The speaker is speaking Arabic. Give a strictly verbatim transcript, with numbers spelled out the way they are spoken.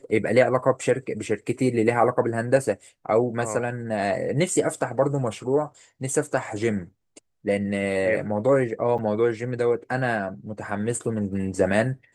يبقى ليه علاقة بشركة بشركتي اللي ليها علاقة بالهندسة. أو اه. مثلا آه، نفسي أفتح برضو مشروع، نفسي أفتح جيم. لأن آه، جامد. موضوع الج- اه موضوع الجيم دوت أنا متحمس له من زمان.